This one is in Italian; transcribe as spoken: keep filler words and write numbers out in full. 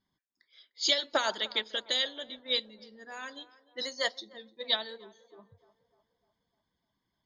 Sia il padre che il fratello divenne generali dell'esercito imperiale russo.